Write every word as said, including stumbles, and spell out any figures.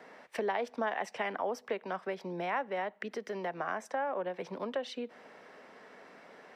Vielleicht mal als kleinen Ausblick noch, welchen Mehrwert bietet denn der Master oder welchen Unterschied